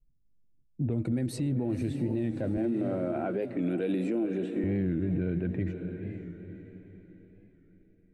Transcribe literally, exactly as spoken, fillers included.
Donc, même si, bon, je suis né quand même euh, avec une religion, je suis de- depuis que je